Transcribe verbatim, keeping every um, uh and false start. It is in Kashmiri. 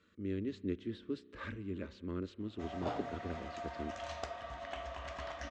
میٲنِس نیٚچوِس ؤژھ تھَر ییٚلہِ آسمانَس منٛز عظما تہٕ گگرا آسہٕ گژھان